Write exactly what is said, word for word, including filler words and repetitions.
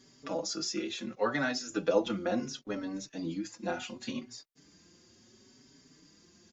Football Association organizes the Belgium men's, women's and youth national teams.